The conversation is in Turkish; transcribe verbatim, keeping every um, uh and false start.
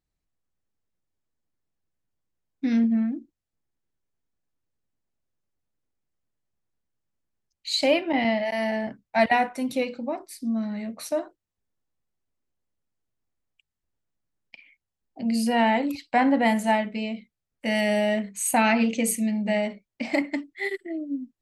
Hı hı. Şey mi? e, Alaaddin Keykubat mı yoksa? Güzel. Ben de benzer bir e, sahil kesiminde